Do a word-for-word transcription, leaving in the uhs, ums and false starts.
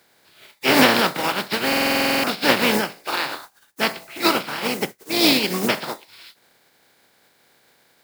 It is a laboratory of the Venus fire that purified mean metals.